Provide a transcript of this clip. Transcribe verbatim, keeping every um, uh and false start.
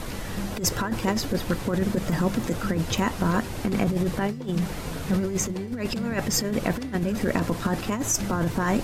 This podcast was recorded with the help of the Craig chatbot and edited by me. I release a new regular episode every Monday through Apple Podcasts, Spotify,